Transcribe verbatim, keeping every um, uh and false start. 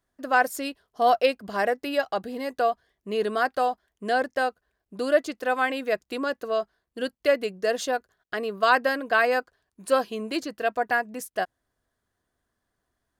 प्रसाद वारसी हो एक भारतीय अभिनेतो, निर्मातो, नर्तक, दूरचित्रवाणी व्यक्तिमत्व, नृत्य दिग्दर्शक आनी वादन गायक जो हिंदी चित्रपटांत दिसता.